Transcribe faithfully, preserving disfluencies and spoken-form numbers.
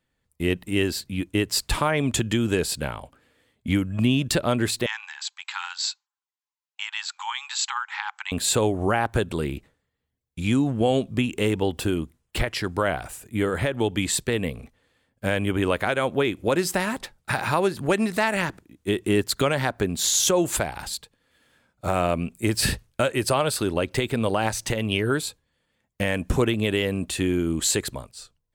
It is, it's time to do this now. You need to understand this because it is going to start happening so rapidly, you won't be able to catch your breath. Your head will be spinning and you'll be like, I don't, wait, what is that? How is, when did that happen? It, it's going to happen so fast. Um, it's, uh, it's honestly like taking the last ten years and putting it into six months.